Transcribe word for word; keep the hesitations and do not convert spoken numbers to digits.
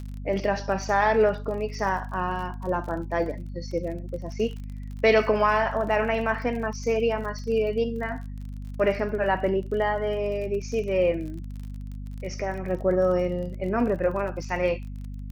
el traspasar los cómics a, a, a la pantalla. No sé si realmente es así, pero como a, a dar una imagen más seria, más fidedigna. Por ejemplo, la película de D C de... es que ahora no recuerdo el, el nombre, pero bueno, que sale